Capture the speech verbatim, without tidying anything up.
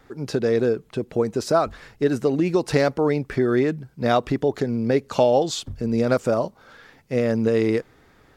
today to, to point this out. It is the legal tampering period. Now people can make calls in the N F L, and they